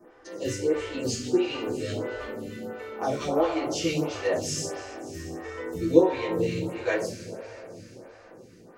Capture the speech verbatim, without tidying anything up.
as if he was pleading with them, I, I want you to change this. You will be in vain if you guys